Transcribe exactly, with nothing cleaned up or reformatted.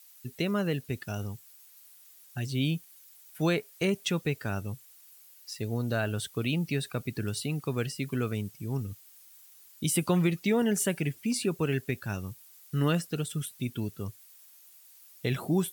el tema del pecado. Allí fue hecho pecado. Segunda a los Corintios capítulo cinco versículo veintiuno. Y se convirtió en el sacrificio por el pecado, nuestro sustituto. El justo